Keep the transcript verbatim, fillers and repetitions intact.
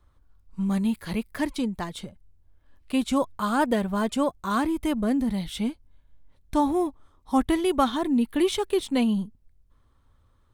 મને ખરેખર ચિંતા છે કે જો આ દરવાજો આ રીતે બંધ રહેશે તો હું હોટલની બહાર નીકળી શકીશ નહીં.